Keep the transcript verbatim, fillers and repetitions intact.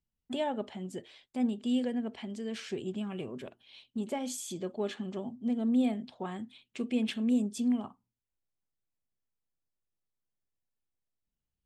第二个盆子，但你第一个那个盆子的水一定要留着。你在洗的过程中，那个面团就变成面筋了。